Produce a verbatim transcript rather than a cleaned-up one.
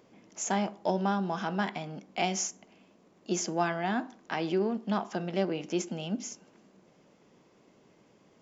Syed Omar Mohamed and S Iswaran are you not familiar with these names